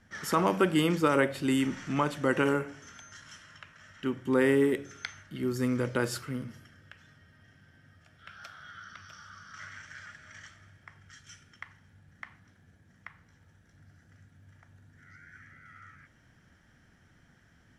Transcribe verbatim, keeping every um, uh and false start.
Some of the games are actually much better to play using the touch screen.